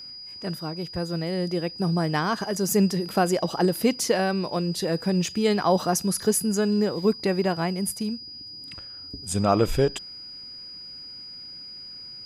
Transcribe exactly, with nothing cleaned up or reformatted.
Dann frage ich personell direkt nochmal nach. Also sind quasi auch alle fit ähm, und äh, können spielen. Auch Rasmus Christensen, rückt der wieder rein ins Team? Sind alle fit.